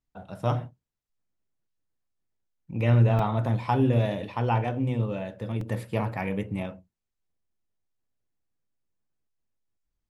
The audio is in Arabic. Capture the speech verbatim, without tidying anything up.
لا، صح. جامد أوي عامة. الحل الحل عجبني، وطريقة تفكيرك عجبتني أوي.